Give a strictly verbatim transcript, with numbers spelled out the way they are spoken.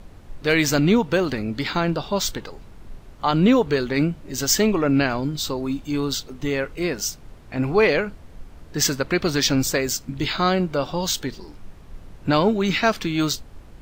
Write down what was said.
There is a new building behind the hospital. A new building is a singular noun, so we use there is. And where? This is the preposition says behind the hospital. Now we have to use